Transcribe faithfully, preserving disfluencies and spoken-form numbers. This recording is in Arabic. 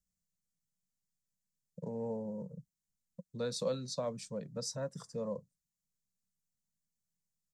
أوه. والله سؤال صعب شوية، بس هات اختيارات.